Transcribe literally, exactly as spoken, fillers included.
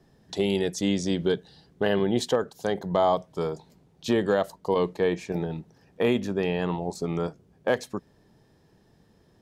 It's easy, but man, when you start to think about the geographical location and age of the animals and the expert